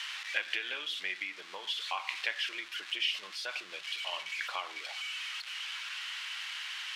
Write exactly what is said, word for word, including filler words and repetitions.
Evdelos may be the most architecturally traditional settlement on Ikaria.